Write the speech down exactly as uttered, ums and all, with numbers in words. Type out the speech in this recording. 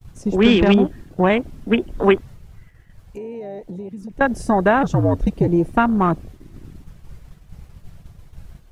si je oui, peux me permettre. Oui, oui, oui, oui. Et euh, les résultats du sondage ont montré que les femmes mentent